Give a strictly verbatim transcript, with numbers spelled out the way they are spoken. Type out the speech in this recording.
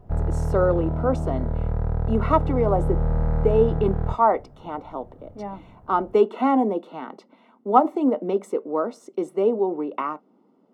surly person, you have to realize that they, in part, can't help it. Yeah. Um, they can and they can't. One thing that makes it worse is they will react